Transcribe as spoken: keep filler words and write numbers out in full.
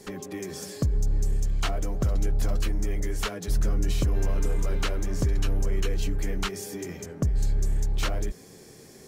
If this, I don't come to talk to niggas, I just come to show all of my diamonds in a way that you can miss it. Try to